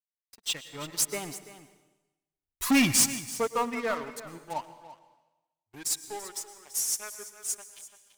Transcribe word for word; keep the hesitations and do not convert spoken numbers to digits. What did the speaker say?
to check your understanding. Please click on the arrow to move on. This course has seven sections.